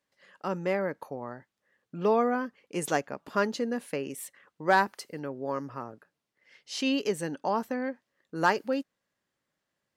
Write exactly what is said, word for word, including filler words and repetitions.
AmeriCorps. Laura is like a punch in the face wrapped in a warm hug. She is an author, lightweight